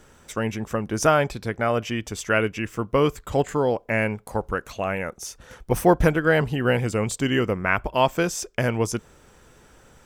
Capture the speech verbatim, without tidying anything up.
ranging from design to technology to strategy for both cultural and corporate clients. Before Pentagram, he ran his own studio, The Map Office, and was a